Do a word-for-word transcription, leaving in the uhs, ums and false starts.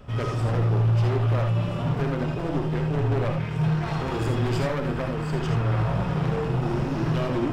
kako sam rekao od početka, temeljem odluke odbora za obilježavanje dana sjećanja u gradu